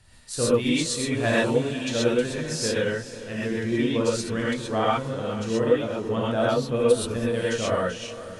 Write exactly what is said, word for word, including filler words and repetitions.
So these two had only each other to consider, and their duty was to bring to Rock a majority of one thousand votes within their charge.